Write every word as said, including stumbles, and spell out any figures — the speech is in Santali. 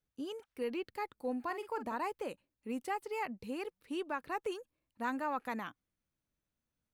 ᱤᱧ ᱠᱨᱮᱰᱤᱴ ᱠᱟᱨᱰ ᱠᱳᱢᱯᱟᱱᱤ ᱠᱚ ᱫᱟᱨᱟᱭᱛᱮ ᱨᱤᱪᱟᱨᱡ ᱨᱮᱭᱟᱜ ᱰᱷᱮᱨ ᱯᱷᱤ ᱵᱟᱠᱷᱨᱟᱛᱮᱧ ᱨᱟᱸᱜᱟᱣ ᱟᱠᱟᱱᱟ ᱾